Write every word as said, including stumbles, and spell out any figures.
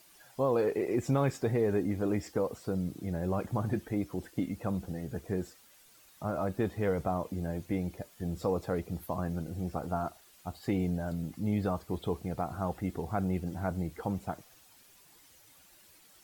Well, it, it's nice to hear that you've at least got some, you know, like-minded people to keep you company, because I, I did hear about, you know, being kept in solitary confinement and things like that. I've seen um, news articles talking about how people hadn't even had any contact